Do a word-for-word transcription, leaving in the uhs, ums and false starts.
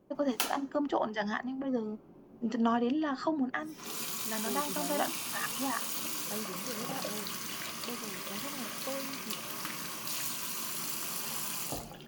Tôi có thể tự ăn cơm trộn chẳng hạn, nhưng bây giờ nói đến là không muốn ăn là nó Ừ đang thì trong giai đoạn đấy, phản ấy ạ. đấy đúng rồi đấy bạn ơi. Bây giờ nói thật là tôi thì